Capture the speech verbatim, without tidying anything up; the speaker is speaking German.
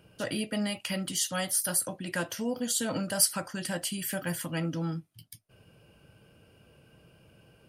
Ebene kennt die Schweiz das obligatorische und das fakultative Referendum.